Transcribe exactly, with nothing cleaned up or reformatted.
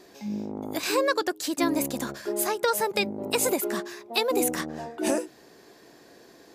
変なこと聞いちゃうんですけど、斉藤さんって エス ですか エム ですか？え？